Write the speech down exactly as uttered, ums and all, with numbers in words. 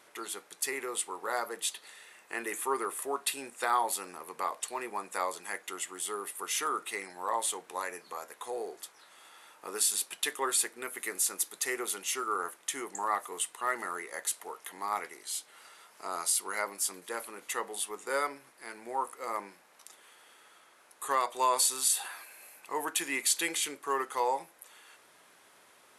hectares of potatoes were ravaged, and a further fourteen thousand of about twenty-one thousand hectares reserved for sugarcane were also blighted by the cold. Uh, this is particularly significant since potatoes and sugar are two of Morocco's primary export commodities. Uh, so we're having some definite troubles with them, and more um, crop losses. Over to the extinction protocol.